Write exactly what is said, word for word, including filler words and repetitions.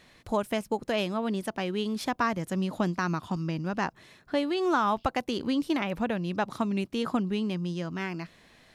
โพสต์ Facebook ตัวเองว่าวันนี้จะไปวิ่งใช่ป่ะเดี๋ยวจะมีคนตามมาคอมเมนต์ว่าแบบเฮ้ยวิ่งเหรอปกติวิ่งที่ไหนเพราะเดี๋ยวนี้แบบคอมมูนิตี้คนวิ่งเนี่ยมีเยอะมากนะ